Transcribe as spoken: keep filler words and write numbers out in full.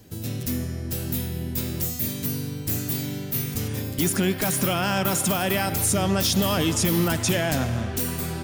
Искры костра растворятся в ночной темноте.